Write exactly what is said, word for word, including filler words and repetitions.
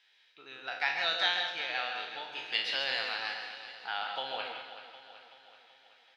หรือหลักการที่เราจ้าง ที แอล หรือพวก Influencer เนี่ยมาอ่าโพรโมต